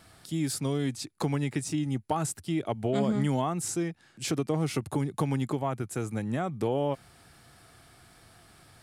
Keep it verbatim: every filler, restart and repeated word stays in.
які існують комунікаційні пастки або угу. нюанси щодо того, щоб комунікувати це знання до